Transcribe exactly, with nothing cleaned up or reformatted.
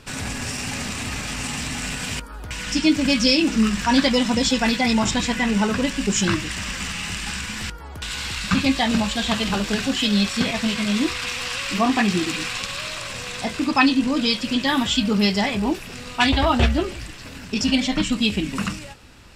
Chicken থেকে যেই পানিটা বের হবে সেই পানিটা এই মশলার সাথে আমি ভালো করে একটু কষিয়ে নেব। চিকেনটা আমি মশলার সাথে ভালো করে কষিয়ে নিয়েছি। এখন এখানে আমি গরম পানি দিয়ে দেবো। এতটুকু পানি দিব যে চিকেনটা আমার সিদ্ধ হয়ে যায় এবং পানিটাও আমি একদম এই চিকেনের সাথে শুকিয়ে ফেলবো।